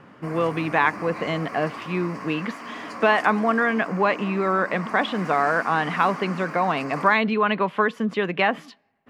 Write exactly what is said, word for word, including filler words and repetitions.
We'll be back within a few weeks. But I'm wondering what your impressions are on how things are going. Brian, do you want to go first since you're the guest?